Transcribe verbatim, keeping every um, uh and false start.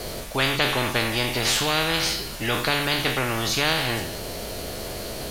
Cuenta con pendientes suaves, localmente pronunciadas en